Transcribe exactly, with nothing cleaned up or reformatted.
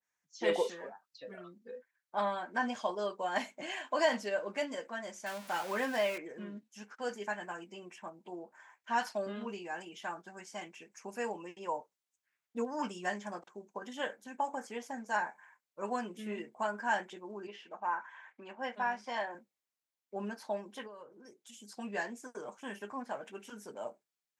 结果出来，觉得、嗯、对。嗯，那你好乐观。我感觉我跟你的观点相反，我认为嗯，就是科技发展到一定程度，它从物理原理上就会限制、嗯、除非我们有有物理原理上的突破，就是就是包括其实现在如果你去观看这个物理史的话、嗯、你会发现我们从这个就是从原子甚至是更小的这个质子的